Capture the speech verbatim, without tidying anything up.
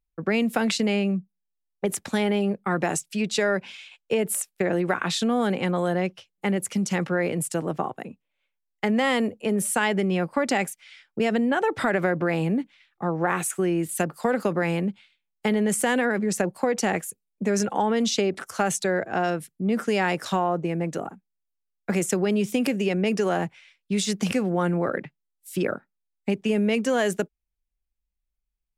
for brain functioning. It's planning our best future. It's fairly rational and analytic, and it's contemporary and still evolving. And then inside the neocortex, we have another part of our brain, our rascally subcortical brain. And in the center of your subcortex, there's an almond-shaped cluster of nuclei called the amygdala. Okay, so when you think of the amygdala, you should think of one word, fear. Right? The amygdala is the